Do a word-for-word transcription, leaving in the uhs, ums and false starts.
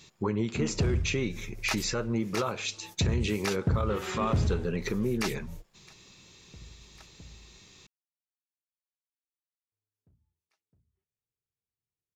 When he kissed her cheek, she suddenly blushed, changing her color faster than a chameleon.